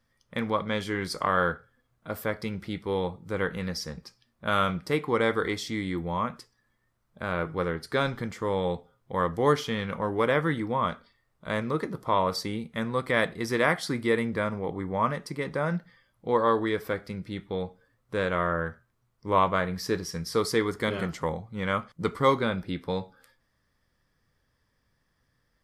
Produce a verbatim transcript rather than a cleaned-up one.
and what measures are affecting people that are innocent. Um, take whatever issue you want, uh, whether it's gun control or abortion or whatever you want, and look at the policy and look at, is it actually getting done what we want it to get done, or are we affecting people that are law-abiding citizens? So say with gun yeah. control, you know, the pro-gun people,